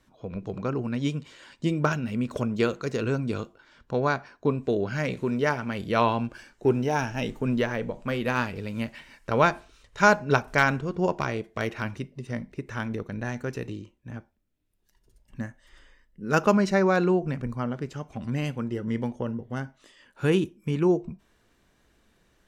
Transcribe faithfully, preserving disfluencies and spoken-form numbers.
ผมผมก็รู้นะยิ่งยิ่งบ้านไหนมีคนเยอะก็จะเรื่องเยอะเพราะว่าคุณปู่ให้คุณย่าไม่ยอมคุณย่าให้คุณยายบอกไม่ได้อะไรเงี้ยแต่ว่าถ้าหลักการทั่วๆไปไปทางทิศทิศทางเดียวกันได้ก็จะดีนะครับนะแล้วก็ไม่ใช่ว่าลูกเนี่ยเป็นความรับผิดชอบของแม่คนเดียวมีบางคนบอกว่าเฮ้ยมีลูก